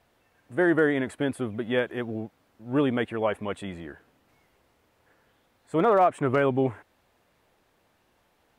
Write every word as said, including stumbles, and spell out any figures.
very, very inexpensive, but yet it will really make your life much easier. So another option available